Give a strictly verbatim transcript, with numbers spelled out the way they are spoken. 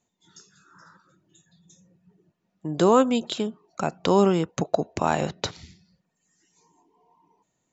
домики которые покупают